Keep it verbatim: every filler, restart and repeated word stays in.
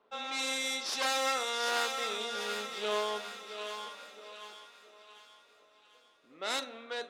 میشم اینجا من به